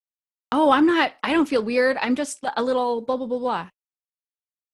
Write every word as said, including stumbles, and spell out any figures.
Oh, I'm not, I don't feel weird. I'm just a little blah, blah, blah, blah.